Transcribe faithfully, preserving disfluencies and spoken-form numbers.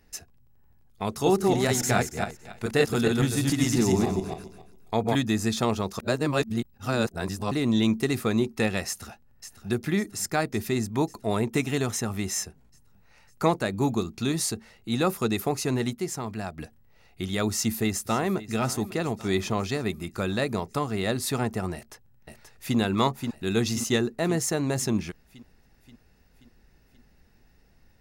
Entre autres, il y a Skype, peut-être le plus utilisé au monde. En plus des échanges entre une ligne téléphonique terrestre. De plus, Skype et Facebook ont intégré leurs services. Quant à Google plus, il offre des fonctionnalités semblables. Il y a aussi FaceTime, grâce auquel on peut échanger avec des collègues en temps réel sur Internet. Finalement, le logiciel M S N Messenger